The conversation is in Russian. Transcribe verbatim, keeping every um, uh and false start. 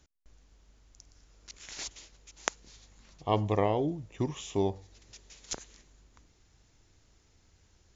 абрау дюрсо